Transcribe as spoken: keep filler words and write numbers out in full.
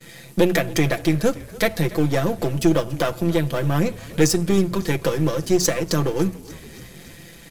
Bên cạnh truyền đạt kiến thức, các thầy cô giáo cũng chủ động tạo không gian thoải mái để sinh viên có thể cởi mở chia sẻ trao đổi.